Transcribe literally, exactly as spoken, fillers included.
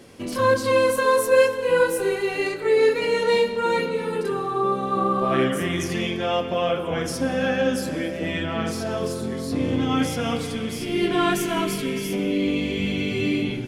Touches us with music, revealing bright new dawns. By raising up our voices within ourselves to sing, ourselves to sing, ourselves to sing.